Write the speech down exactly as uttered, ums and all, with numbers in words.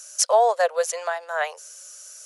That's all that was in my mind.